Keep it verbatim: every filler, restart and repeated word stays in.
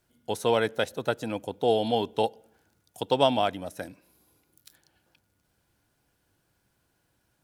襲われた人たちのことを思うと言葉もありません。